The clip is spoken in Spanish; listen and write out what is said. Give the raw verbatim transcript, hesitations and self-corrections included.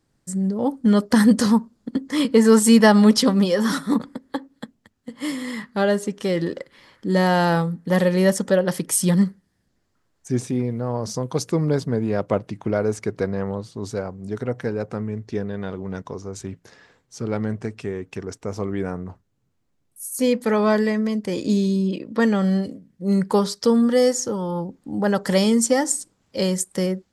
No, no tanto. Eso sí da mucho miedo. Ahora sí que el- la, la realidad supera la ficción. Sí, sí, no, son costumbres media particulares que tenemos, o sea, yo creo que allá también tienen alguna cosa así, solamente que, que lo estás olvidando. Sí, probablemente. Y bueno, n- n- costumbres o, bueno, creencias, este,